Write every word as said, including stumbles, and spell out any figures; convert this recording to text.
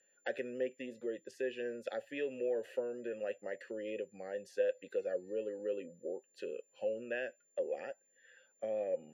I can make these great decisions. I feel more affirmed in like my creative mindset because I really, really work to hone that a lot. Um,